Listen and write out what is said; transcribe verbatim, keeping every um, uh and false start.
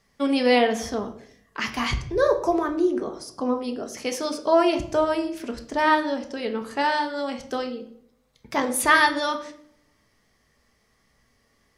universo, acá, no, como amigos, como amigos. Jesús, hoy estoy frustrado, estoy enojado, estoy cansado.